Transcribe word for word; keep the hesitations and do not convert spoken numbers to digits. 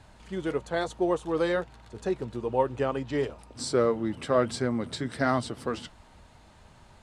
Fugitive task force were there to take him to the Martin County Jail. So we charged him with two counts of first